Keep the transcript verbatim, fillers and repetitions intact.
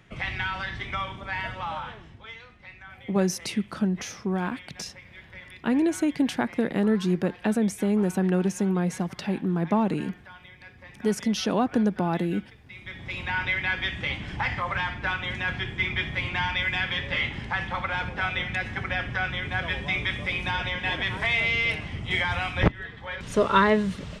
ten dollars can go for that lot. Was to contract. I'm going to say contract their energy, but as I'm saying this, I'm noticing myself tighten my body. This can show up in the body. So I've